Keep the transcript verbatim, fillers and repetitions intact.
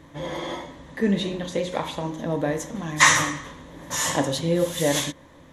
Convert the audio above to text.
kunnen zien, nog steeds op afstand en wel buiten. Maar uh, ja, het was heel gezellig.